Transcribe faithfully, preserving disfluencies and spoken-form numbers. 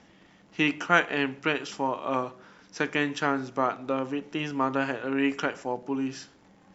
he cried and pleaded for a second chance but the victim's mother had already called for police